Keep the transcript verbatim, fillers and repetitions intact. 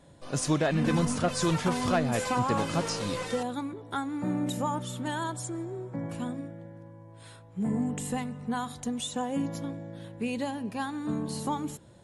Es wurde eine Demonstration für Freiheit und Demokratie. Deren Antwort schmerzen kann. Mut fängt nach dem Scheitern wieder ganz von